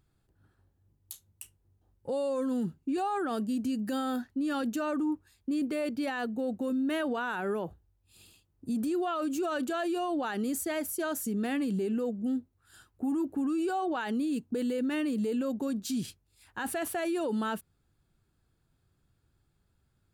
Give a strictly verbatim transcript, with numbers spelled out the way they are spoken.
Oòrùn yóò ràn gidi gan ní Ọjọ́rú ní déédé agogo mẹ́wàá àárọ̀. Ìdíwọ́ ojú ọjọ́ yóò wà ní Sẹ́líọ́sì mẹ́rìnlélógún, kùrukùru yóò wà ní ìpele mẹ́rìnlélógójì, afẹ́fẹ́ yóò máa